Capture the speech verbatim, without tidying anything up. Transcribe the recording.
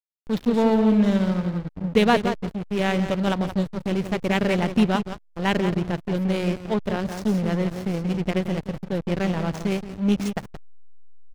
pues tuvo un uh, debate que se hacía en torno a la moción socialista que era relativa a la reubicación de otras unidades eh, militares del Ejército de Tierra en la base mixta.